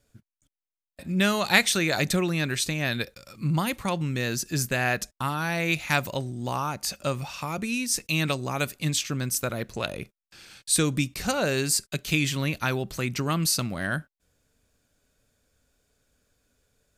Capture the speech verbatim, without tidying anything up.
No, actually, I totally understand. My problem is, is that I have a lot of hobbies and a lot of instruments that I play. So because occasionally I will play drums somewhere,